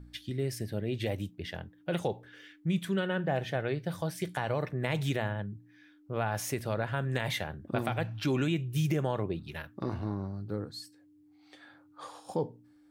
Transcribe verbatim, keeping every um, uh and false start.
تشکیل ستاره جدید بشن. ولی خب میتونن هم در شرایط خاصی قرار نگیرن و ستاره هم نشن و فقط جلوی دید ما رو بگیرن. آها درست. خب